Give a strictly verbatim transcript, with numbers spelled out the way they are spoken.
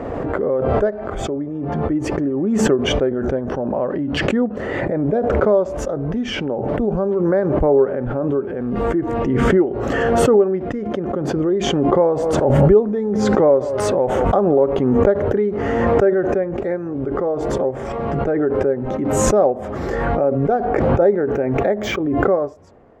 uh, tech, so we need to basically research Tiger Tank from our H Q, and that costs additional two hundred manpower and one hundred fifty fuel. So when we take in consideration costs of buildings, costs of unlocking Tech tree, Tiger Tank, and the costs of the Tiger Tank itself, uh, that Tiger Tank actually costs